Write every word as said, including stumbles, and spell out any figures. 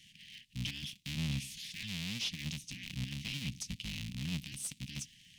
Durch Bundesfahrt scheint es da immer wenig zu gehen. Ne? Das, das